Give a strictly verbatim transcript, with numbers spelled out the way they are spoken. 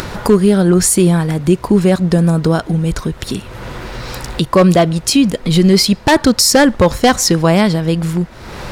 courir l'océan à la découverte d'un endroit où mettre pied. Et comme d'habitude, je ne suis pas toute seule pour faire ce voyage avec vous.